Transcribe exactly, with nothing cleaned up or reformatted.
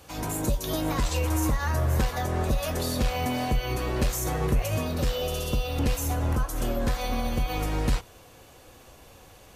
Sticking out your tongue for the picture. You're so pretty, you're so popular.